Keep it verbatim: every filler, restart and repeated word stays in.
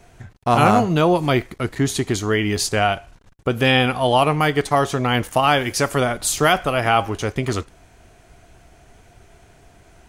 Uh-huh. I don't know what my acoustic is radiused at, but then a lot of my guitars are nine five, except for that Strat that I have, which I think is a